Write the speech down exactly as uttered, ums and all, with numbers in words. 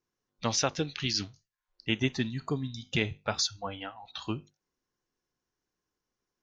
Dans certaines prisons, les détenus communiquaient par ce moyen entre eux.